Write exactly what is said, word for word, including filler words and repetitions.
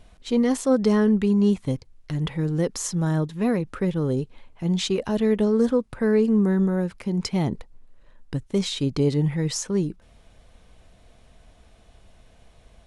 She nestled down beneath it, and her lips smiled very prettily, and she uttered a little purring murmur of content, but this she did in her sleep.